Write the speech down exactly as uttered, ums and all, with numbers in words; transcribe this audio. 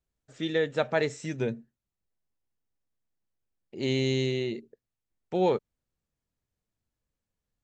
filha desaparecida. E, pô,